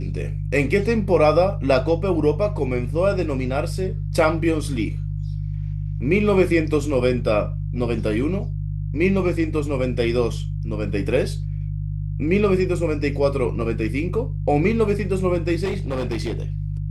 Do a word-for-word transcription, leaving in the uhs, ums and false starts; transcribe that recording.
¿En qué temporada la Copa Europa comenzó a denominarse Champions League? ¿mil novecientos noventa noventa y uno, mil novecientos noventa y dos noventa y tres, mil novecientos noventa y cuatro noventa y cinco o mil novecientos noventa y seis noventa y siete?